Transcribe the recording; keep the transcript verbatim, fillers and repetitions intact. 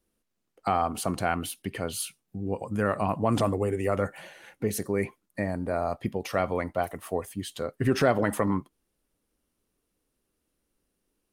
um, sometimes because they're uh, one's on the way to the other, basically. And uh, people traveling back and forth used to, if you're traveling from